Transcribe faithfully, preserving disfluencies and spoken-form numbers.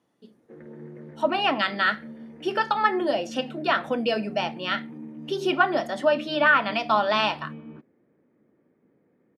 เพราะไม่อย่างนั้นนะพี่ก็ต้องมาเหนื่อยเช็คทุกอย่างคนเดียวอยู่แบบเนี้ยพี่คิดว่าเหนือจะช่วยพี่ได้นะในตอนแรกอะ